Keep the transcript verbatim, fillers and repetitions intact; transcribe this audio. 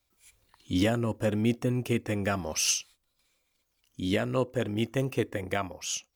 Ya no permiten que tengamos. Ya no permiten que tengamos.